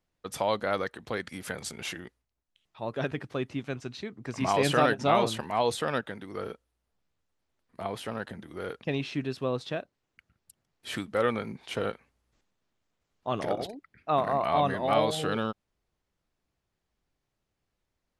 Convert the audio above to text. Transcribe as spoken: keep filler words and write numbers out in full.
A tall guy that could play defense and shoot. Tall guy that could play defense and shoot because he Miles stands Turner, on his Miles, own. Miles Turner can do that. Miles Turner can do that. Can he shoot as well as Chet? Shoot better than Chet. On all? Oh, I mean, on Miles all... Turner.